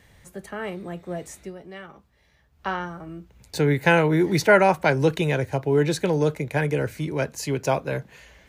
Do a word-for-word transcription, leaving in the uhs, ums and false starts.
It's the time. Like, let's do it now. Um, so we kind of, we, we start off by looking at a couple. We were just going to look and kind of get our feet wet, see what's out there.